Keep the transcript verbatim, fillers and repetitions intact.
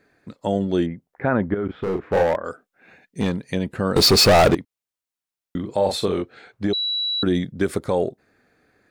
only kind of go so far in, in a current society. You also deal with pretty difficult